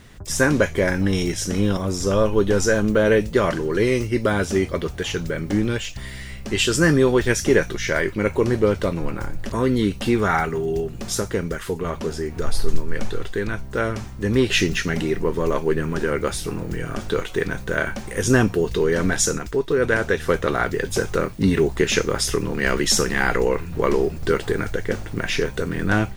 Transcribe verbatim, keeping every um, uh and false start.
Szembe kell nézni azzal, hogy az ember egy gyarló lény, hibázik, adott esetben bűnös, és az nem jó, hogy ezt kiretusáljuk, mert akkor miből tanulnánk. Annyi kiváló szakember foglalkozik gasztronómia történettel, de még sincs megírva valahogy a magyar gasztronómia története. Ez nem pótolja, messze nem pótolja, de hát egyfajta lábjegyzet a írók és a gasztronómia viszonyáról való történeteket meséltem én el.